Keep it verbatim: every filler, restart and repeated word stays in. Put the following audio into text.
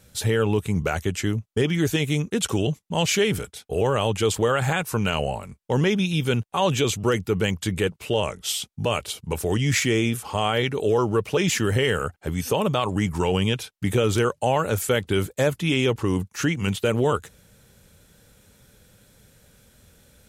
hair looking back at you? Maybe you're thinking, it's cool, I'll shave it. Or I'll just wear a hat from now on. Or maybe even, I'll just break the bank to get plugs. But before you shave, hide, or replace your hair, have you thought about regrowing it? Because there are effective F D A-approved treatments that work.